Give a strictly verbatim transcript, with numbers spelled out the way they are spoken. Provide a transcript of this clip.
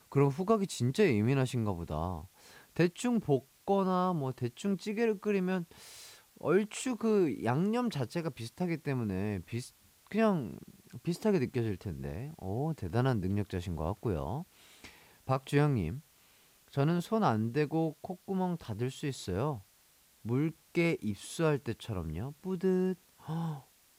그럼 후각이 진짜 예민하신가 보다. 대충 볶거나 뭐 대충 찌개를 끓이면 얼추 그 양념 자체가 비슷하기 때문에 비슷 그냥 비슷하게 느껴질 텐데. 오, 대단한 능력자신 것 같고요. 박주영님, 저는 손 안 대고 콧구멍 닫을 수 있어요. 물개 입수할 때처럼요. 뿌듯.